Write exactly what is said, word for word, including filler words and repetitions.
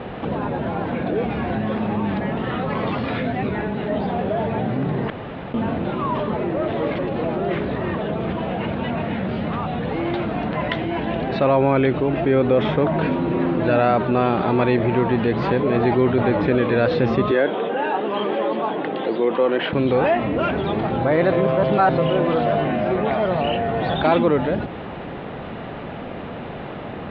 আসসালামু আলাইকুম প্রিয় দর্শক, যারা আপনার আমার এই ভিডিওটি দেখছেন, এই যে গরুটি দেখছেন এটি রাজশাহী সিটি হাট। গরুটা অনেক সুন্দর ভাই। এটা কার গরুটা?